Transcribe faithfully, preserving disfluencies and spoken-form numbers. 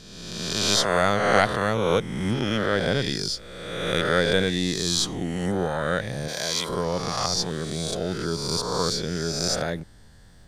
identity is. Your identity is who you are, and as you grow up, possibly you're being older, this person, you're this, that